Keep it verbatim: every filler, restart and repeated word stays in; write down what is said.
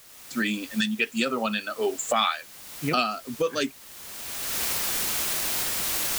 three, and then you get the other one in oh five. Yep. Uh, but like,